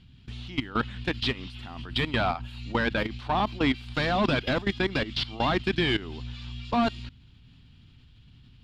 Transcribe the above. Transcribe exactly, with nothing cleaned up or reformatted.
here to Jamestown, Virginia, where they promptly failed at everything they tried to do. But